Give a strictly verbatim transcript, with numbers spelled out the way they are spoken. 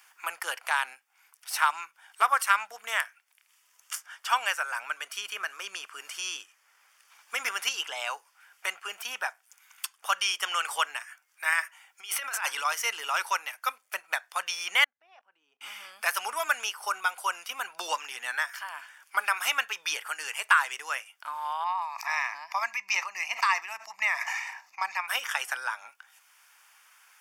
มันเกิดการช้ำแล้วพอช้ำปุ๊บเนี่ยช่องไขสันหลังมันเป็นที่ที่มันไม่มีพื้นที่ไม่มีพื้นที่อีกแล้วเป็นพื้นที่แบบพอดีจำนวนคนน่ะนะมีเส้นประสาทอยู่ร้อยเส้นหรือร้อยคนเนี่ยก็เป็นแบบพอดีแน่นเป๊ะพอดีแต่สมมุติว่ามันมีคนบางคนที่มันบวมอยู่เนี่ยนะมันทำให้มันไปเบียดคนอื่นให้ตายไปด้วยอ๋ออ่าพอมันไปเบียดคนอื่นให้ตายไปด้วยปุ๊บเนี่ยมันทำให้ไขสันหลัง